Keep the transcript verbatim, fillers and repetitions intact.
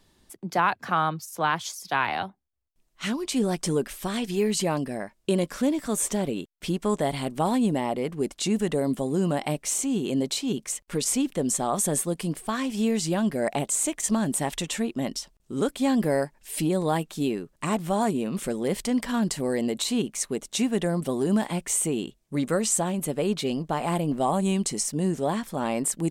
dot com slash style. How would you like to look five years younger? In a clinical study, people that had volume added with Juvederm Voluma X C in the cheeks perceived themselves as looking five years younger at six months after treatment. Look younger, feel like you. Add volume for lift and contour in the cheeks with Juvederm Voluma X C. Reverse signs of aging by adding volume to smooth laugh lines with